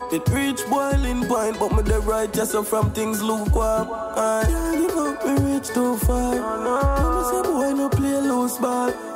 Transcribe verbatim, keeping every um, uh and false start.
It reach boiling point, but me the right just so from things lukewarm. I can't give up, me reach too far. Tell me say boy no play loose ball.